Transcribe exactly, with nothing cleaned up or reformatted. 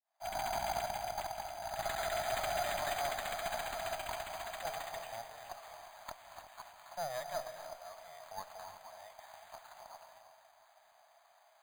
Hey, I got it.